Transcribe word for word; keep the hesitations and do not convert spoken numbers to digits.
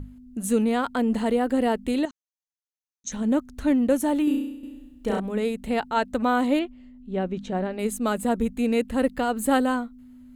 जुन्या अंधाऱ्या घरातील अचानक थंड झाली, त्यामुळे इथे आत्मा आहे या विचारानेच माझा भीतीने थरकाप झाला.